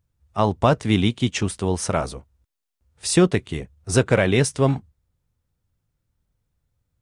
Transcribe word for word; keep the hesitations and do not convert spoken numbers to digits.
Алпат Великий чувствовал сразу. Все-таки за королевством